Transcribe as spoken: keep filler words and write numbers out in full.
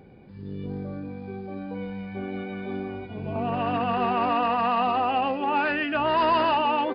Oh, I know